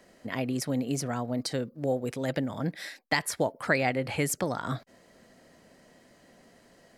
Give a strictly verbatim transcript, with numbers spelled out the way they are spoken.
In the eighties, when Israel went to war with Lebanon, that's what created Hezbollah.